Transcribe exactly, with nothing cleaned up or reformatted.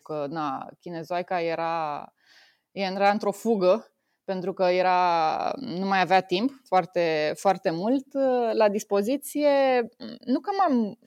că na, chinezoica era, era într-o fugă pentru că era, nu mai avea timp foarte, foarte mult la dispoziție. Nu că m-am